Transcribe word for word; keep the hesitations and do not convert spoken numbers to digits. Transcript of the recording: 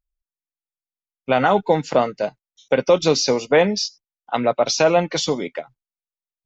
La nau confronta, per tots els seus vents, amb la parcel·la en què s'ubica.